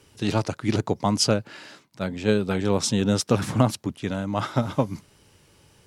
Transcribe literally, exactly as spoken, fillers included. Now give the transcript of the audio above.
dělat takovýhle kopance, takže, takže vlastně jeden z telefonát s Putinem a